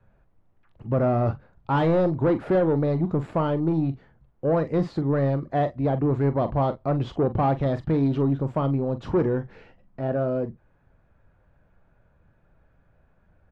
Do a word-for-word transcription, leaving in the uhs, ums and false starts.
But uh, I am Great Pharaoh, man. You can find me on Instagram at the I Do It For Hip Hop pod, underscore podcast page, or you can find me on Twitter at uh